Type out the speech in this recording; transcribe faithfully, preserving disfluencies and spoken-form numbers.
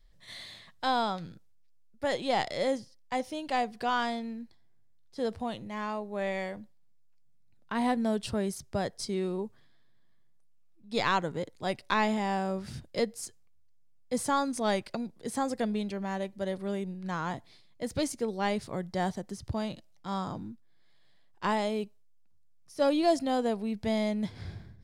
um, but yeah, it's, I think I've gotten to the point now where I have no choice but to get out of it. Like I have, it's, it sounds like, um, it sounds like I'm being dramatic, but it really not. It's basically life or death at this point. Um, I, so you guys know that we've been